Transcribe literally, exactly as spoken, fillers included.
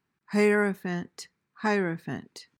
Hierophant, Hierophant.